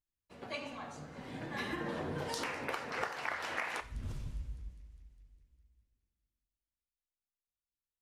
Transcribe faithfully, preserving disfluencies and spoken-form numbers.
Thank you so much.